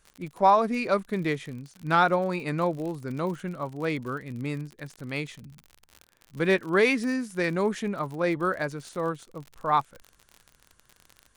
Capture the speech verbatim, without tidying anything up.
Equality of conditions not only ennobles the notion of labor in men's estimation, but it raises the notion of labor as a source of profit.